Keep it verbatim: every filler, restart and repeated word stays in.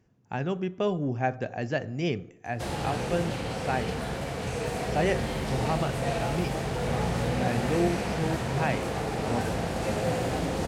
I know people who have the exact name as Alfian Sa'at, Syed Mohamed Ahmed, and Loh Choo Kiat Robert.